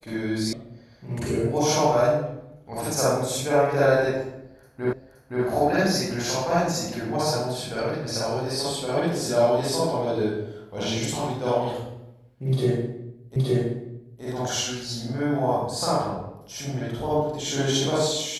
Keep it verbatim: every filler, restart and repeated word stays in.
que c'est okay. Gros champagne. En fait, ça monte super vite à la tête. Le, le problème, c'est que le champagne, c'est que moi, ça monte super vite, mais ça redescend super vite. C'est la redescente en mode ouais, j'ai juste envie de dormir. Ok. Ok. Et donc, je te dis, mets-moi simple. Tu me mets trois bouteilles. Je, je sais pas si.